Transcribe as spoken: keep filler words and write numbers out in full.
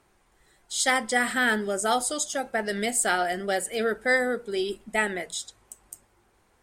Shah Jahan was also struck by the missile and was irreparably damaged.